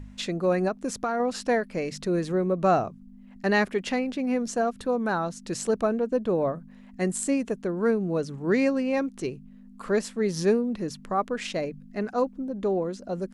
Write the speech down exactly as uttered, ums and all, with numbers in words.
going up the spiral staircase to his room above, and after changing himself to a mouse to slip under the door and see that the room was really empty, Chris resumed his proper shape and opened the doors of the